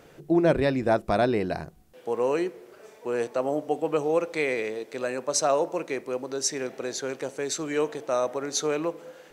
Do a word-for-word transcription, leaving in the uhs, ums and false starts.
una realidad paralela. Por hoy, pues estamos un poco mejor que, que el año pasado porque podemos decir el precio del café subió, que estaba por el suelo,